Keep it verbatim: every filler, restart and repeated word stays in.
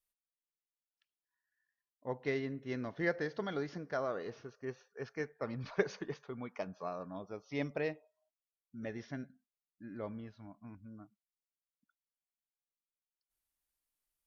Ok, entiendo. Fíjate, esto me lo dicen cada vez. Es que, es, es que también por eso ya estoy muy cansado, ¿no? O sea, siempre me dicen lo mismo. Ujú.